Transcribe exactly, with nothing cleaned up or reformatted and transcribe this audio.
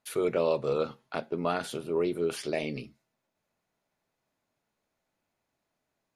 third arbor at the mouth of the river Slaney.